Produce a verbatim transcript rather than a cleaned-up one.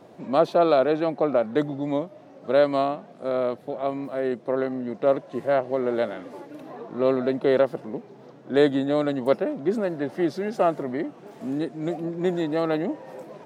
macha allah région Kolda dégguma vraiment fu am ay problème yu tar ci xeex wala leneen loolu dañ koy rafetlu léegi ñëw nañu voté gis nañ de fii suñu centre bi nit ñi ñëw nañu